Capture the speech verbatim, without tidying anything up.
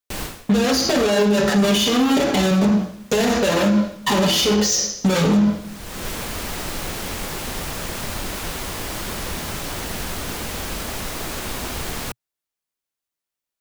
Those below the Commission and Bertha have a ship's name.